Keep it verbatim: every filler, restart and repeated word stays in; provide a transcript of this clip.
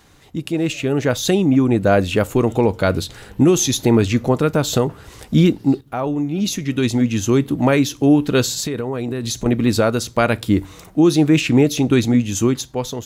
e que neste ano já cem mil unidades já foram colocadas nos sistemas de contratação e ao início de dois mil e dezoito mais outras serão ainda disponibilizadas para que os investimentos em dois mil e dezoito possam